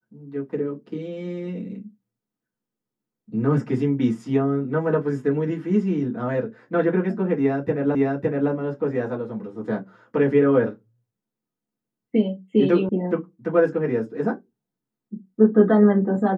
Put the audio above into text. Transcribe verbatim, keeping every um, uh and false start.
Yo creo que... No, es que sin visión, no me la pusiste muy difícil. A ver, no, yo creo que escogería tener la, tener las manos cosidas a los hombros, o sea, prefiero ver. Sí, ¿Y sí, tú, igual. tú, tú cuál escogerías? ¿Esa? Pues totalmente, o sea,